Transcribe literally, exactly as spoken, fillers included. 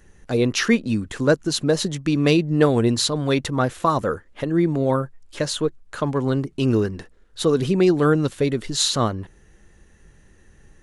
I entreat you to let this message be made known in some way to my father, Henry Moore, Keswick, Cumberland, England, so that he may learn the fate of his son.